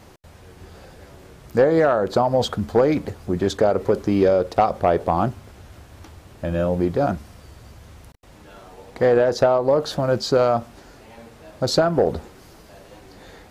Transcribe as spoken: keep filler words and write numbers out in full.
There you are. It's almost complete. We just got to put the uh, top pipe on, and then it'll be done. Okay, that's how it looks when it's uh, assembled.